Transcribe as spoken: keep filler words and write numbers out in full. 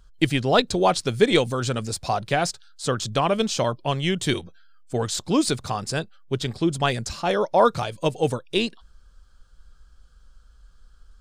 If you'd like to watch the video version of this podcast, search Donovan Sharp on YouTube. For exclusive content, which includes my entire archive of over eight